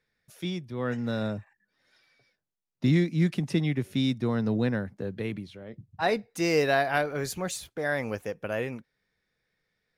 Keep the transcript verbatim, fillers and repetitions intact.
feed during the. Do you you continue to feed during the winter the babies, right? I did. I, I was more sparing with it, but I didn't